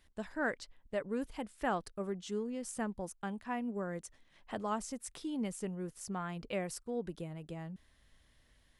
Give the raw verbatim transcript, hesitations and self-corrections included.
The hurt that Ruth had felt over Julia Semple's unkind words had lost its keenness in Ruth's mind ere school began again.